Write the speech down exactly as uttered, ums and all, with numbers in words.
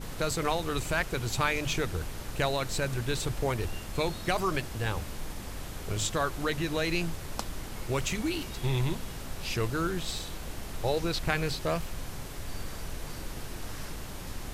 Doesn't alter the fact that it's high in sugar. Kellogg said they're disappointed. Vote government now. Going to start regulating what you eat. Mm-hmm. Sugars, all this kind of stuff.